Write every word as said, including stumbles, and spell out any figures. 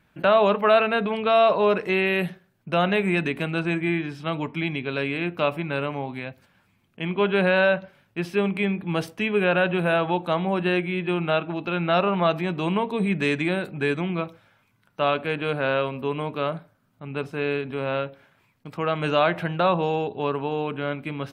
बेटा और पढ़ा रहने दूंगा। और ए दाने ये देखें अंदर से कि जिस तरह गुटली निकला, ये काफ़ी नरम हो गया। इनको जो है इससे उनकी मस्ती वगैरह जो है वो कम हो जाएगी। जो नर कबूतर नर और मादियाँ दोनों को ही दे दिया दे दूंगा ताकि जो है उन दोनों का अंदर से जो है थोड़ा मिजाज ठंडा हो और वो जो है उनकी मस्ती